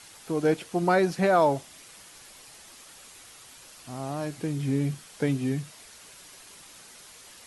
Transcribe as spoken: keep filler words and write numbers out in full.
Tudo é tipo mais real. Ah, entendi, entendi.